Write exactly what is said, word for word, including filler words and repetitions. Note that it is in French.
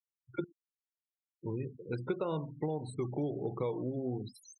Oui. Est-ce que tu as un plan de secours au cas où